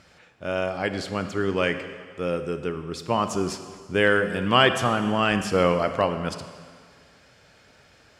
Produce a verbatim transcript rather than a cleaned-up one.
Uh, I just went through like the, the, the responses there in my timeline, so I probably missed them.